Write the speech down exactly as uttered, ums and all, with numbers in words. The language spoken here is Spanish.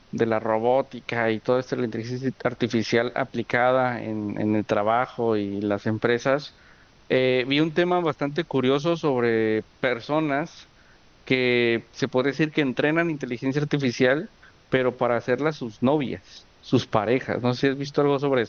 de la robótica y todo esto de la inteligencia artificial aplicada en, en el trabajo y las empresas, eh, vi un tema bastante curioso sobre personas que se puede decir que entrenan inteligencia artificial, pero para hacerlas sus novias, sus parejas. No sé si has visto algo sobre